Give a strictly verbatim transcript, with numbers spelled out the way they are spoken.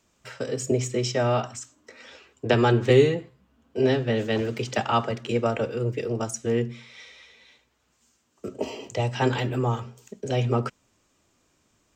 ist nicht sicher. Es, wenn man will, ne, wenn, wenn wirklich der Arbeitgeber oder irgendwie irgendwas will, der kann einen immer, sag ich mal,